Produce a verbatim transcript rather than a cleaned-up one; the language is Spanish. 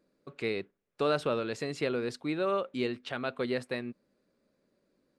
que toda su adolescencia lo descuidó y el chamaco ya está en